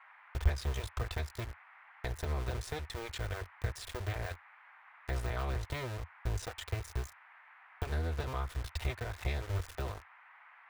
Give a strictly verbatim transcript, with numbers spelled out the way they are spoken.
Messengers protested, and some of them said to each other, "That's too bad," as they always do in such cases, but none of them offered to take a hand with Philip.